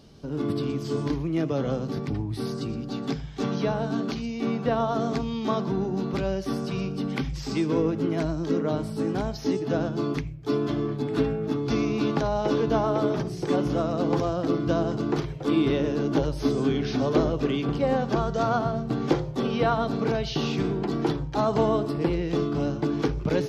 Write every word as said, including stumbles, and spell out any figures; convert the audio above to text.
Птицу в небо отпустить, я тебя могу простить сегодня раз и навсегда. Ты тогда сказала да, и это слышала в реке вода. Я прощу, а вот река, прости.